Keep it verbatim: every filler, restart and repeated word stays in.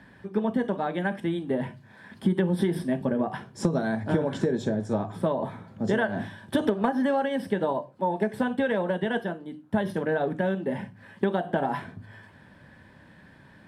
僕も手とか上げなくていいんで聞いてほしいですね、これは。そうだね、今日も来てるし、うん、あいつは。そうデラちょっとマジで悪いんですけど、もうお客さんっていうよりは俺はデラちゃんに対して俺ら歌うんで、よかったら